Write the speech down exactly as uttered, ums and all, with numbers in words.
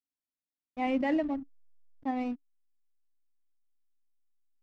يعني ده اللي من... تمام.